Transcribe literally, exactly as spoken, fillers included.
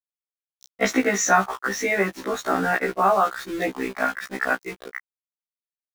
Es tikai saku, ka sievietes Bostonā ir bālākas un neglītākas nekā citur.